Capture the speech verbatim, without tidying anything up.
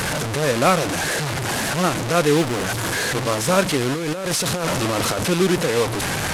دا لاره ده دا دې وګوره په بازار کې لوی لارې څخه د مالخاته لوري ته یوه